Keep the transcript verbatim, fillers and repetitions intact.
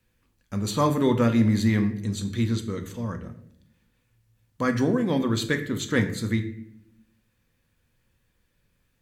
and the Salvador Dali Museum in Saint Petersburg, Florida. By drawing on the respective strengths of each